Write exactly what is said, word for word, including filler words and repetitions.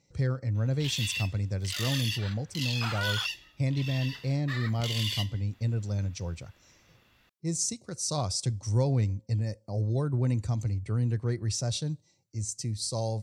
repair and renovations company that has grown into a multi-million dollar handyman and remodeling company in Atlanta, Georgia. His secret sauce to growing in an award-winning company during the Great Recession is to solve